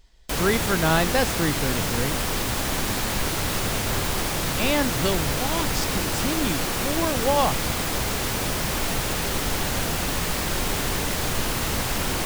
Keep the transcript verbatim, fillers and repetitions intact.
Three for nine. That's three thirty-three. And the walks continue. Four walks.